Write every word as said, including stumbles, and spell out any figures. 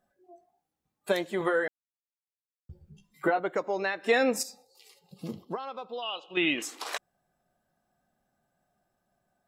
Thank you very much. Grab a couple napkins. Round of applause, please.